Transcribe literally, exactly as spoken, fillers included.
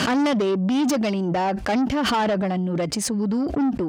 ಅಲ್ಲದೆ ಬೀಜಗಳಿಂದ ಕಂಠಹಾರಗಳನ್ನು ರಚಿಸುವುದೂ ಉಂಟು.